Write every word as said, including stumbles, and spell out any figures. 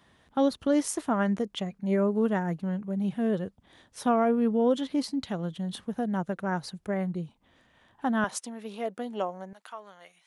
I was pleased to find that Jack knew a good argument when he heard it, so I rewarded his intelligence with another glass of brandy, and asked him if he had been long in the colony.